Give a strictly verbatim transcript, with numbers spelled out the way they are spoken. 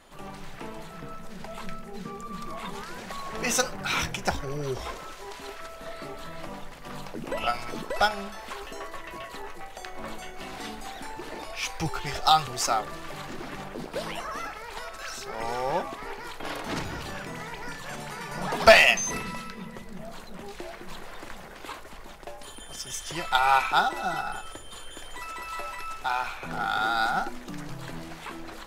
Wie ist denn... Ach, geht doch hoch. Bang, bang. Spuck mich an, du Sau. So. Bam. Was ist hier? Aha. Aha.